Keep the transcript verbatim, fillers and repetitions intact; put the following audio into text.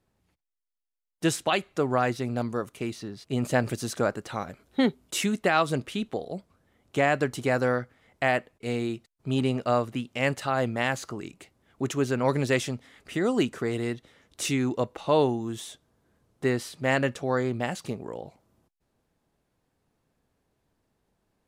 despite the rising number of cases in San Francisco at the time. Hmm. two thousand people gathered together at a meeting of the Anti-Mask League, which was an organization purely created to oppose this mandatory masking rule.